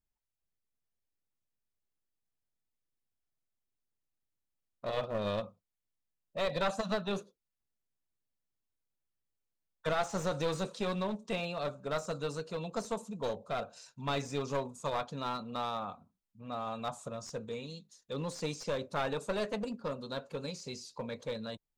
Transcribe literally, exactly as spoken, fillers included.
Aham. É, graças a Deus. Graças a Deus aqui eu não tenho. ah, Graças a Deus aqui eu nunca sofri golpe, cara. Mas eu já ouvi falar que na, na, na, na França é bem. Eu não sei se a Itália. Eu falei até brincando, né? Porque eu nem sei se, como é que é na